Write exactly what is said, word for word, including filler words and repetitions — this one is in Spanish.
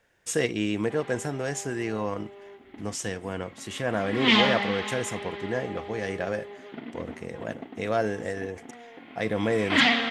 Sí, y me quedo pensando eso y digo, no sé, bueno, si llegan a venir voy a aprovechar esa oportunidad y los voy a ir a ver. Porque, bueno, igual el Iron Maiden